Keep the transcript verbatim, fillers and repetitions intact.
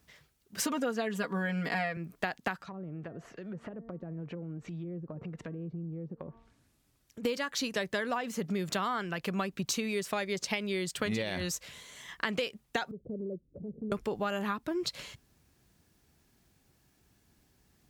some of those letters that were in um, that, that column that was, it was set up by Daniel Jones years ago, I think it's about eighteen years ago, they'd actually, like, their lives had moved on. Like, it might be two years, five years, ten years, twenty yeah. years, and they that was kind of like catching up with what had happened.